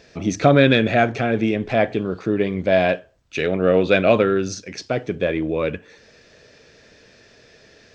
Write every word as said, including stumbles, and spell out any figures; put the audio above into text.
He's come in and had kind of the impact in recruiting that Jalen Rose and others expected that he would.